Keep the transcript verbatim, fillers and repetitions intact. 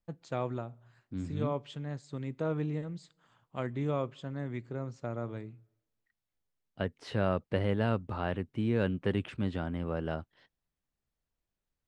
चावला। सी हम्म। Option है Sunita Williams. और D option है विक्रम साराभाई। अच्छा, पहला भारतीय अंतरिक्ष में जाने वाला।